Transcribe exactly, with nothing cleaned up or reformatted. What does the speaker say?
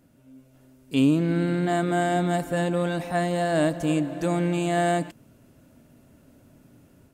إنما مثل الحياة الدنيا